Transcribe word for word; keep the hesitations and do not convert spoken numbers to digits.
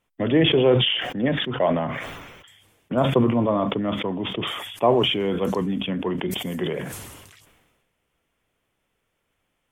No dzieje się rzecz niesłychana. Miasto wygląda na to, miasto Augustów stało się zakładnikiem politycznej gry.